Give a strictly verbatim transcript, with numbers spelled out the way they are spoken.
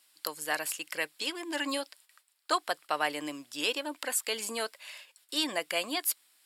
то в заросли крапивы нырнет, то под поваленным деревом проскользнет и, наконец,